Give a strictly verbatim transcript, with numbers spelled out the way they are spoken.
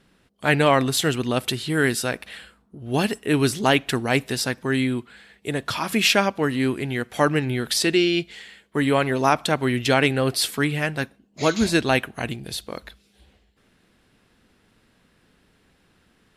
I know our listeners would love to hear is like what it was like to write this. Like, were you in a coffee shop? Were you in your apartment in New York City? Were you on your laptop? Were you jotting notes freehand? Like, what was it like writing this book?